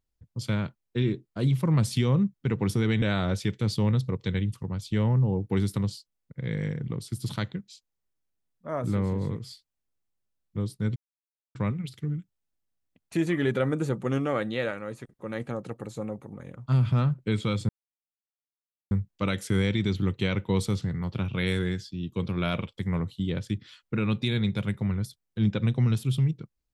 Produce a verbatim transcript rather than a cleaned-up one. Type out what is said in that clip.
O sea, eh, hay información, pero por eso deben ir a ciertas zonas para obtener información o por eso están los, eh, los estos hackers, Ah, sí, sí, sí. los, los netrunners, creo que era. Sí, sí, que literalmente se pone en una bañera, ¿no? Y se conectan a otra persona por medio. Ajá, eso hacen para acceder y desbloquear cosas en otras redes y controlar tecnología, sí, pero no tienen internet como el nuestro. El internet como el nuestro es un mito.